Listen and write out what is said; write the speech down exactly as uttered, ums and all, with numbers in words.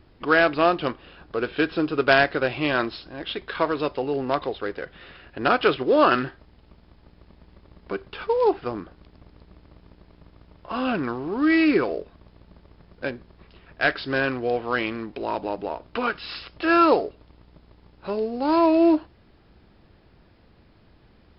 grabs onto them, but it fits into the back of the hands and actually covers up the little knuckles right there. And not just one, but two of them. Unreal. And X-Men, Wolverine, blah, blah, blah. But still, hello?